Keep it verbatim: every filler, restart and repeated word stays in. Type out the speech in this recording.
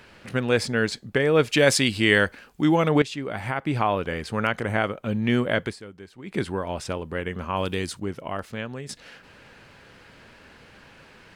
Listeners, Bailiff Jesse here. We want to wish you a happy holidays. We're not going to have a new episode this week as we're all celebrating the holidays with our families.